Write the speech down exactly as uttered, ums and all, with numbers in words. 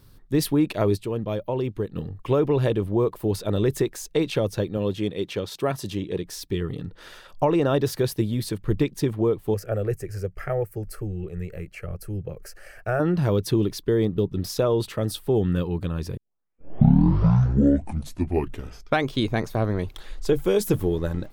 This week, I was joined by Ollie Britnell, Global Head of Workforce Analytics, H R Technology and H R Strategy at Experian. Ollie and I discussed the use of predictive workforce analytics as a powerful tool in the H R toolbox, and how a tool Experian built themselves transformed their organisation. Welcome to the podcast. Thank you. Thanks for having me. So first of all then,